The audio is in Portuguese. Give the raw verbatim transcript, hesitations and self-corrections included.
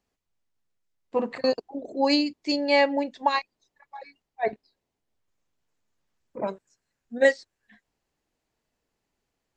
porque o Rui tinha muito mais feito. Pronto. Mas